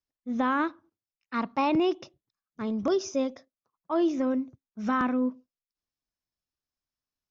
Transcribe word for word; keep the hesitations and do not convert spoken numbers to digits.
Dda, arbennig, mae'n bwysig, oeddwn, farw.